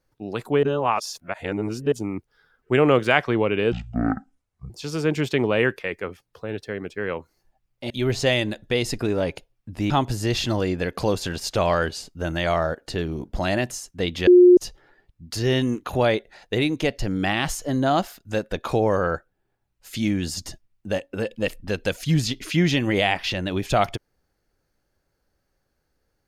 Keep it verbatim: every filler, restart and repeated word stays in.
liquid a lot and we don't know exactly what it is. It's just this interesting layer cake of planetary material. And you were saying basically like the compositionally they're closer to stars than they are to planets. They just didn't quite they didn't get to mass enough that the core fused that that that, that the fus- fusion reaction that we've talked about